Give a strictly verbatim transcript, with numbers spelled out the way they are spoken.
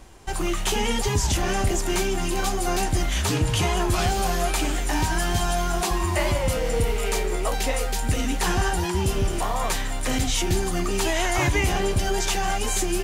We can't just try, cause baby you're worth it. We can't work it out. Hey, okay. Baby I believe uh, that it's you and me. Baby, all you gotta do is try and see.